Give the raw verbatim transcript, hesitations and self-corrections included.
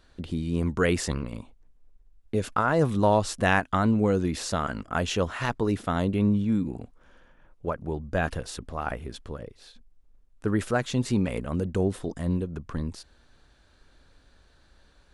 he, embracing me. "If I have lost that unworthy son, I shall happily find in you what will better supply his place." The reflections he made on the doleful end of the prince